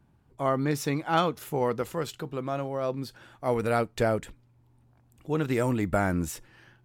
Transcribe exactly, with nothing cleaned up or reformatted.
are missing out for the first couple of Manowar albums are without doubt one of the only bands